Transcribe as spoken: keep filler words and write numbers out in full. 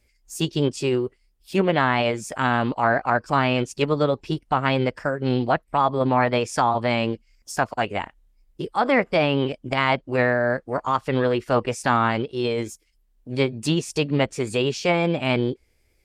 seeking to humanize um, our, our clients, give a little peek behind the curtain. What problem are they solving? Stuff like that. The other thing that we're we're often really focused on is the destigmatization and